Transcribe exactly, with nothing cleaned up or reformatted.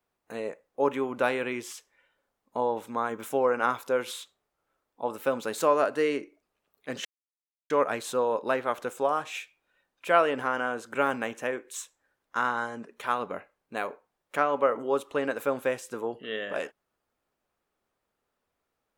uh, audio diaries of my before and afters of the films I saw that day. In short, I saw Life After Flash, Charlie and Hannah's Grand Night Out, and Caliber. Now, Caliber was playing at the film festival, yeah. but